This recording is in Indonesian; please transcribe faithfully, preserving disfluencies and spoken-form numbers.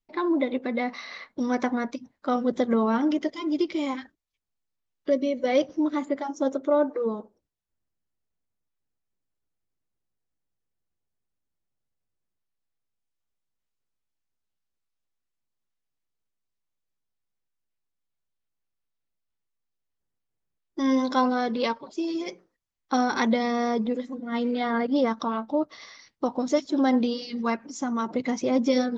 kamu daripada ngotak-ngatik komputer doang gitu kan. Jadi kayak lebih baik menghasilkan suatu produk. Hmm, kalau di aku sih eh, ada jurusan lainnya lagi ya. Kalau aku fokusnya cuma di web sama aplikasi aja,